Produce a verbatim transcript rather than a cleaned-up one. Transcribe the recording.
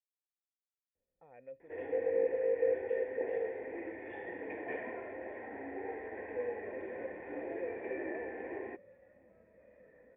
อ่านหนังสือ